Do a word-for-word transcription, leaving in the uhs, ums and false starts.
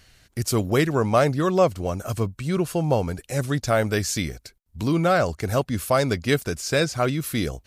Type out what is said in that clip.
It's a way to remind your loved one of a beautiful moment every time they see it. Blue Nile can help you find the gift that says how you feel